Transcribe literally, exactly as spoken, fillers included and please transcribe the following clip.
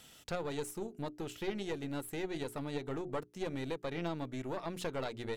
ವಯಸ್ಸು ಮತ್ತು ಶ್ರೇಣಿಯಲ್ಲಿನ ಸೇವೆಯ ಸಮಯಗಳು ಬಡ್ತಿಯ ಮೇಲೆ ಪರಿಣಾಮ ಬೀರುವ ಅಂಶಗಳಾಗಿವೆ.